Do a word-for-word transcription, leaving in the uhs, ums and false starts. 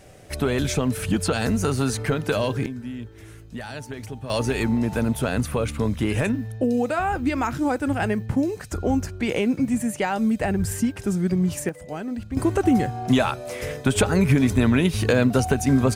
Aktuell schon vier zu eins, also es könnte auch in die Jahreswechselpause eben mit einem zu eins Vorsprung gehen. Oder wir machen heute noch einen Punkt und beenden dieses Jahr mit einem Sieg. Das würde mich sehr freuen und ich bin guter Dinge. Ja, du hast schon angekündigt nämlich, dass da jetzt irgendwas